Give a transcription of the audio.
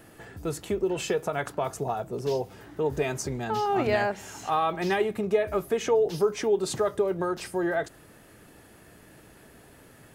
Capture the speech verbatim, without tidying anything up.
Those cute little shits on Xbox Live, those little little dancing men. Oh, on yes. There. Um, and now you can get official virtual Destructoid merch for your Xbox.